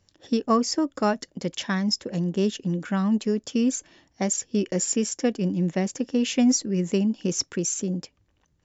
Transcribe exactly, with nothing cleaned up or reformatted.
He also got the chance to engage in ground duties as he assisted in investigations within his precinct.